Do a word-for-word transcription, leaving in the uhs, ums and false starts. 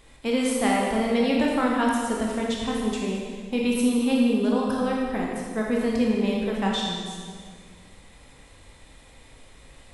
It is said that in many of the farmhouses of the French peasantry may be seen hanging little colored prints representing the main professions.